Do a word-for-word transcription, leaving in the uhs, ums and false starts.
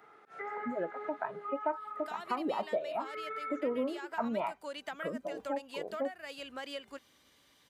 cũng như là các các bạn cái các các bạn khán giả trẻ cái xu hướng âm nhạc hưởng thụ của